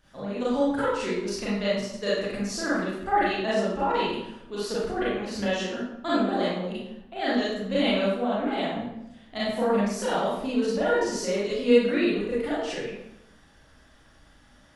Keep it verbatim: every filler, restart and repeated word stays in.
The whole country was convinced that the Conservative Party as a body was supporting this measure unwillingly and at the bidding of one man, and for himself he was bound to say that he agreed with the country.